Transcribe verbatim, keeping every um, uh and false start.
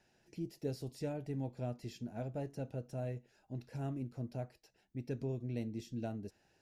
Mitglied der Sozialdemokratischen Arbeiterpartei und kam in Kontakt mit der burgenländischen Landesregierung.